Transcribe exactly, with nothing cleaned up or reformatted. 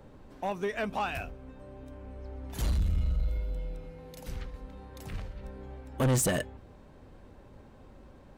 of the Empire. What is that?